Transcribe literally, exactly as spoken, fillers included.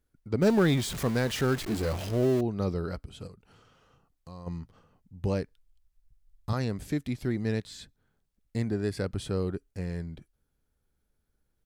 the memories from that church is a whole nother episode. Um, but I am fifty-three minutes into this episode, and